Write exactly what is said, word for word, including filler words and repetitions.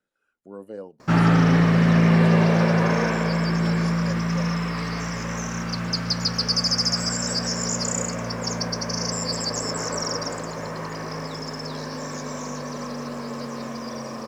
were available.